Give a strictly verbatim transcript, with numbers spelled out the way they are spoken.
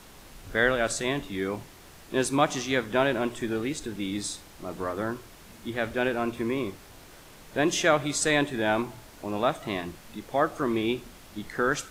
Verily I say unto you, inasmuch as ye have done it unto the least of these, my brethren, ye have done it unto me. Then shall he say unto them on the left hand, Depart from me, ye cursed,